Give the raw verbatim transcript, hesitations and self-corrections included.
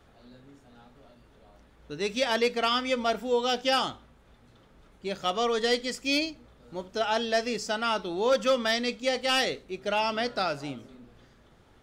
तो देखिए अल इकराम ये मरफू होगा क्या कि खबर हो जाए किसकी, मुब्तदा अल्लज़ी सनातु, वो जो मैंने किया क्या है, इकराम है, ताज़ीम।